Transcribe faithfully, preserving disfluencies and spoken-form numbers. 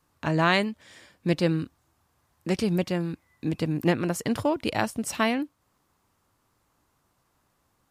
allein mit dem, wirklich mit dem, mit dem, nennt man das Intro, die ersten Zeilen?